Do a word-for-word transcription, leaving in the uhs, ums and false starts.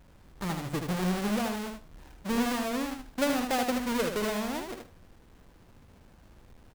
อ่านสืบพิมพ์หรือยังดูไหมเรื่องน้ำตาเป็นครูใหญ่ไปแล้ว